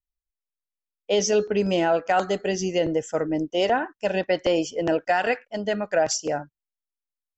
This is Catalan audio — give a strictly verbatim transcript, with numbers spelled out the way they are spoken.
És el primer alcalde-president de Formentera que repeteix en el càrrec en democràcia.